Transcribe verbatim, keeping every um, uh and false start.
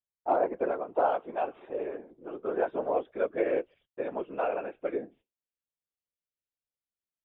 Ahora que te la contaba, al final eh, nosotros ya somos, creo que tenemos una gran experiencia.